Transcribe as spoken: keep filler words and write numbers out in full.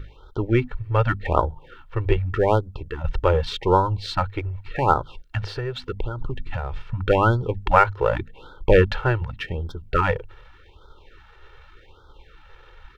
the weak mother cow from being dragged to death by a strong sucking calf, and saves the pampered calf from dying of blackleg by a timely change of diet.